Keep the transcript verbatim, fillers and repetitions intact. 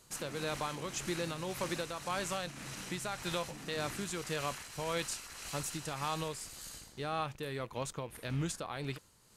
Der will ja beim Rückspiel in Hannover wieder dabei sein. Wie sagte doch der Physiotherapeut Hans-Dieter Harnus, ja, der Jörg Roskopf, er müsste eigentlich